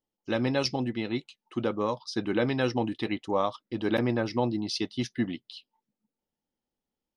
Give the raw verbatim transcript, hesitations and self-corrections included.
L'aménagement numérique, tout d'abord, c'est de l'aménagement du territoire et de l'aménagement d'initiatives publiques.